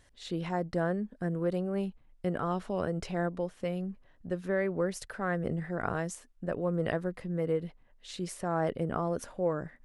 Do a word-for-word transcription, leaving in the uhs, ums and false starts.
She had done, unwittingly, an awful and terrible thing, the very worst crime in her eyes that woman ever committed. She saw it in all its horror.